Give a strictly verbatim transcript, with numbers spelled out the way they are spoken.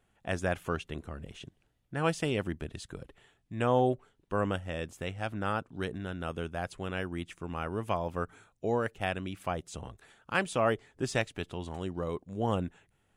as that first incarnation. Now, I say every bit as good. No, Burma heads, they have not written another That's When I Reach for My Revolver or Academy fight song. I'm sorry, the Sex Pistols only wrote one